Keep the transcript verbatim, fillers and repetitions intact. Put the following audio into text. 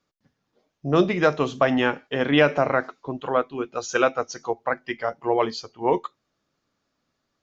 Nondik datoz, baina, herriatarrak kontrolatu eta zelatatzeko praktika globalizatuok?